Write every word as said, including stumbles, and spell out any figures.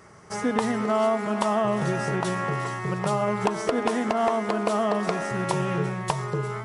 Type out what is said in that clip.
विसरे नाम ना विसरे, ना विसरे नाम ना विसरे।